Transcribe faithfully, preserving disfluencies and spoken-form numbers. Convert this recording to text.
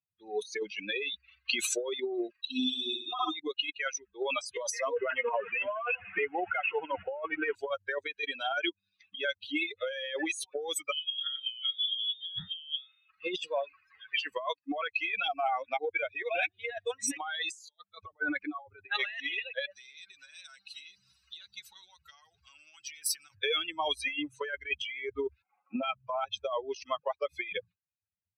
do seu Dinei, que foi o que, um amigo aqui que ajudou na situação do animalzinho, pegou o cachorro no colo e levou até o veterinário, e aqui é o esposo da Regivaldo, Regivaldo que mora aqui na, na, na Rua Beira Rio, né? Aqui é dono de... Mas só que está trabalhando aqui na obra dele. Não, aqui, é, dele, é dele, né? Aqui, e aqui foi o local onde esse animalzinho foi agredido na tarde da última quarta-feira.